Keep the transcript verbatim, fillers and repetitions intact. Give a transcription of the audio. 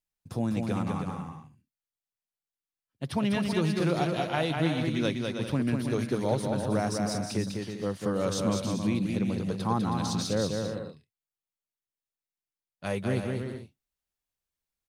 pulling the gun on him. Now, twenty minutes ago, he could have, I, I agree, you could be like, like, well, twenty minutes ago, he could have also been harassing some kid for, for uh, smoking weed and hit him with a baton, not necessarily. I agree. I agree.